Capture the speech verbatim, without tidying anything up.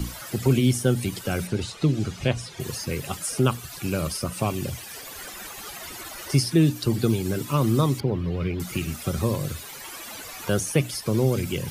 och polisen fick därför stor press på sig att snabbt lösa fallet. Till slut tog de in en annan tonåring till förhör. Den sextonårige